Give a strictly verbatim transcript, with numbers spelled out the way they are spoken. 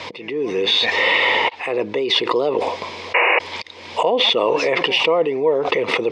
to do this at a basic level. Also, after starting work and for the